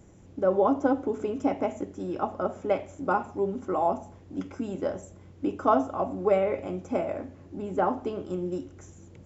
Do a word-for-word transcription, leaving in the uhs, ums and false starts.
the waterproofing capacity of a flat's bathroom floors decreases because of wear and tear resulting in leaks